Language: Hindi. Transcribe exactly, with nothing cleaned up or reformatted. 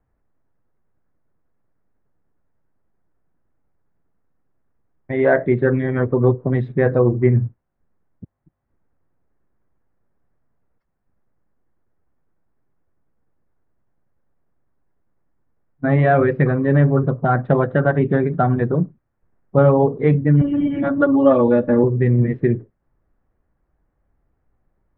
नहीं यार, टीचर ने मेरे को बहुत पनिश किया था उस दिन। नहीं यार, वैसे गंदे नहीं बोल सकता, अच्छा बच्चा था टीचर के सामने तो। पर वो एक दिन मतलब बुरा हो गया था उस दिन में सिर्फ।